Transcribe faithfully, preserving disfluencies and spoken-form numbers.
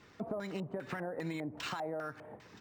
selling inkjet printer in the entire